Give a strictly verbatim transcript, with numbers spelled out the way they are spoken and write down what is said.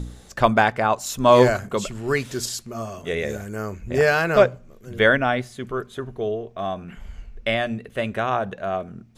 come back out, smoke. Yeah, go back. Reek to smoke. Yeah, yeah, yeah, yeah. I know. Yeah, yeah I know. But very nice, super, super cool. Um, and thank God, um,